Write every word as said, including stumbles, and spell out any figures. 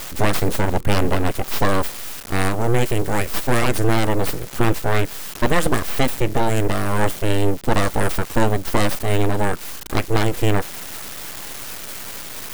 blessings from the pandemic itself. Uh, we're making great strides in that in this country, but there's about fifty billion dollars being put out there for COVID testing, and over like nineteen or